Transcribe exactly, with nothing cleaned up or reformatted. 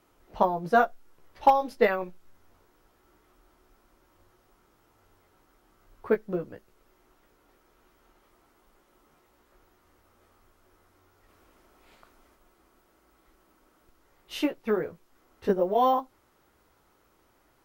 Palms up, palms down. Quick movement. Shoot through to the wall.